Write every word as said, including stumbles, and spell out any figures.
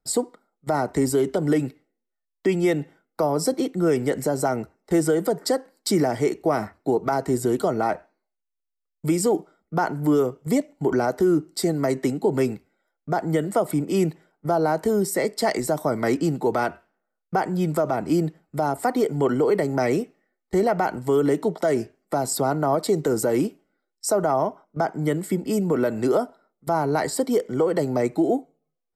xúc và thế giới tâm linh. Tuy nhiên, có rất ít người nhận ra rằng thế giới vật chất chỉ là hệ quả của ba thế giới còn lại. Ví dụ, bạn vừa viết một lá thư trên máy tính của mình, bạn nhấn vào phím in và lá thư sẽ chạy ra khỏi máy in của bạn. Bạn nhìn vào bản in và phát hiện một lỗi đánh máy. Thế là bạn vớ lấy cục tẩy và xóa nó trên tờ giấy. Sau đó, bạn nhấn phím in một lần nữa và lại xuất hiện lỗi đánh máy cũ.